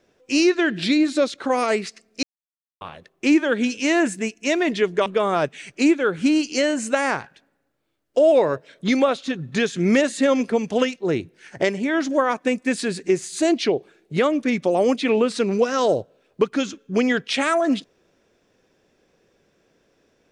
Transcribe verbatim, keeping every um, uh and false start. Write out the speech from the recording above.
Either Jesus Christ is God. Either He is the image of God. Either He is that. Or you must dismiss Him completely. And here's where I think this is essential. Young people, I want you to listen well. Because when you're challenged